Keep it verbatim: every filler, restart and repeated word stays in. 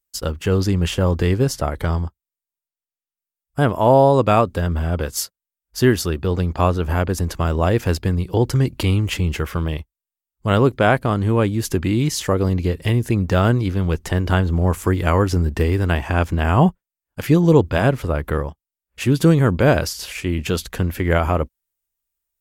of josie michelle davis dot com. I am all about dem habits. Seriously, building positive habits into my life has been the ultimate game changer for me. When I look back on who I used to be, struggling to get anything done, even with ten times more free hours in the day than I have now, I feel a little bad for that girl. She was doing her best. She just couldn't figure out how to